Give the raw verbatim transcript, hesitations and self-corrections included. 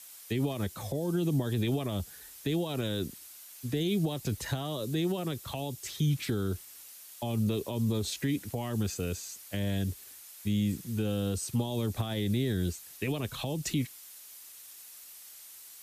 They want to corner the market. They want to, they want to, they want to tell, they want to call teacher on the, on the street pharmacists and the, the smaller pioneers. They want to call teacher